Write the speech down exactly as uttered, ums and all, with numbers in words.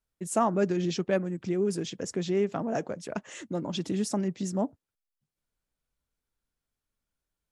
ça en mode j'ai chopé la mononucléose, je sais pas ce que j'ai, enfin voilà quoi, tu vois. Non, non, j'étais juste en épuisement.